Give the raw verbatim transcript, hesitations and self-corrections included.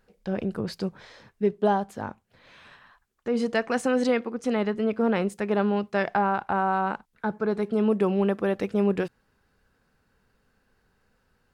toho incoastu vyplácá. Takže takhle samozřejmě, pokud si najdete někoho na Instagramu tak a, a, a půjdete k němu domů, nepůjdete k němu do